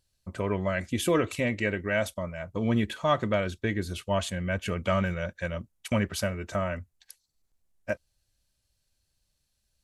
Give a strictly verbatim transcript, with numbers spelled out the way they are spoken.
total length. You sort of can't get a grasp on that. But when you talk about as big as this Washington Metro done in a, in a twenty percent of the time,